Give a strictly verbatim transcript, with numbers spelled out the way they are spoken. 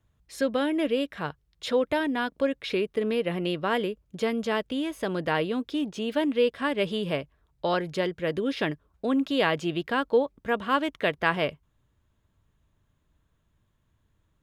सुबर्णरेखा छोटा नागपुर क्षेत्र में रहने वाले जनजातीय समुदायों की जीवन रेखा रही है और जल प्रदूषण उनकी आजीविका को प्रभावित करता है।